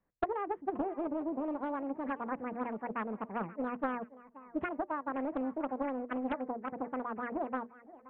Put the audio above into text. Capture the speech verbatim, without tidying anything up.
But, you know, this, this dude, dude, dude, dude, oh, I mean, we can't help but optimize whatever forty-five minutes at the road, you know, so you kind of get that, but I mean, we can see what they're doing, I mean, we hope we could replicate some of that down here, but